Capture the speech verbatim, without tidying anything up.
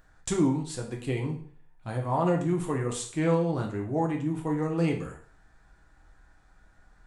Two, said the king, I have honored you for your skill and rewarded you for your labor.